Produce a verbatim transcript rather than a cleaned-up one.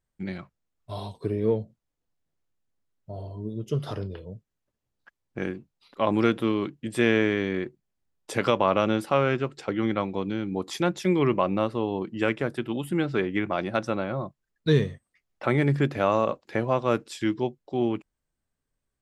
네요. 아, 그래요? 아, 이거 좀 다르네요. 네, 아무래도 이제 제가 말하는 사회적 작용이란 거는 뭐 친한 친구를 만나서 이야기할 때도 웃으면서 얘기를 많이 하잖아요. 네. 당연히 그 대화, 대화가 즐겁고